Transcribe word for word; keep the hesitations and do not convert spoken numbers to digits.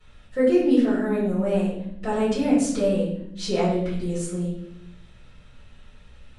"Forgive me for hurrying away, but I daren't stay," she added piteously.